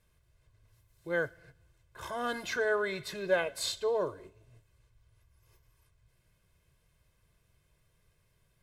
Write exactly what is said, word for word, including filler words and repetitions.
where, contrary to that story,